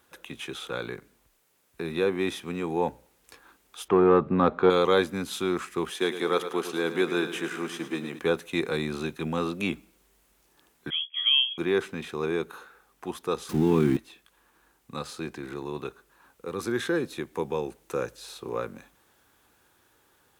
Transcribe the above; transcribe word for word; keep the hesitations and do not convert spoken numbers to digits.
чесали. Я весь в него. Стою, однако, разницей, что всякий раз после обеда чешу себе не пятки, а язык и мозги. Грешный человек пустословить, насытый желудок. Разрешайте поболтать с вами?